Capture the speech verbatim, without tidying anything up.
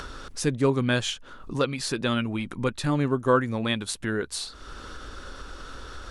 said Gilgamesh. "Let me sit down and weep, but tell me regarding the land of spirits."